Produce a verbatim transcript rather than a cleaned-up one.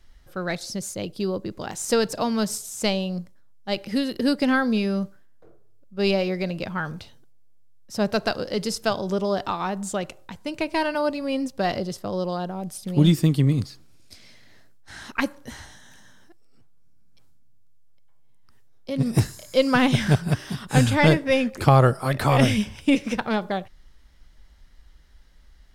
for righteousness' sake, you will be blessed. So it's almost saying, like, who who can harm you, but yeah, you're going to get harmed. So I thought that it just felt a little at odds. Like, I think I kind of know what he means, but it just felt a little at odds to me. What do you think he means? I, in in my, I'm trying to think. Caught her. I caught her. You got me off guard.